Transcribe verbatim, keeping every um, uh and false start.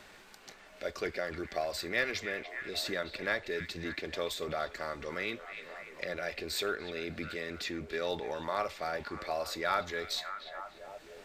If I click on Group Policy Management, you'll see I'm connected to the contoso dot com domain, and I can certainly begin to build or modify group policy objects